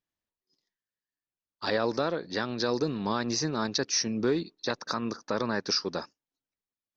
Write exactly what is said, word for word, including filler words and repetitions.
Аялдар жаңжалдын маанисин анча түшүнбөй жаткандыктарын айтышууда.